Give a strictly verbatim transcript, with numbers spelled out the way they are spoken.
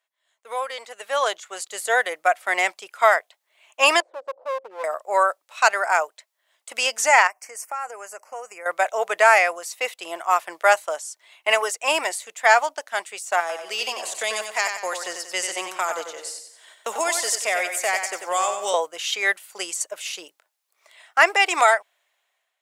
The road into the village was deserted but for an empty cart. Amos was a clothier, or potter out. To be exact, his father was a clothier, but Obadiah was fifty and often breathless, and it was Amos who traveled the countryside, leading a string of pack horses visiting cottages. The horses carried sacks of raw wool, the sheared fleece of sheep. I'm Betty Martin.